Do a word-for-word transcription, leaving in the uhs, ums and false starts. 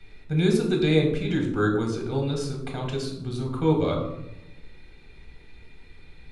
The news of the day in Petersburg was the illness of Countess Bezukhova.